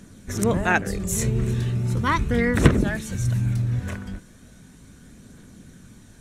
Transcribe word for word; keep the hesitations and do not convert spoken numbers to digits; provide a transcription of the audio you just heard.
Volt batteries. So that there is our system.